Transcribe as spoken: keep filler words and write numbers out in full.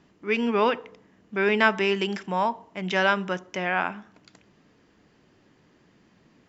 Ring Road, Marina Bay Link Mall and Jalan Bahtera